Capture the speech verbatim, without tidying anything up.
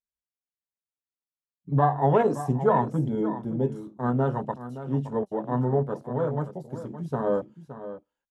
Bah, en vrai, c'est dur un peu de de mettre un âge en particulier, tu vois? Ou un moment parce qu'en vrai, moi, je pense que c'est plus un